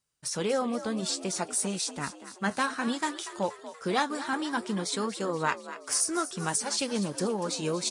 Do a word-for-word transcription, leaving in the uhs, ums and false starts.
それを元にして作成した。また歯磨き粉、クラブ歯磨きの商標は、楠木正成の像を使用し